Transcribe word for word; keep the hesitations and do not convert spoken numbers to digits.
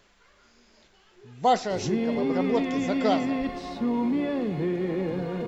Ваша ошибка в обработке заказа.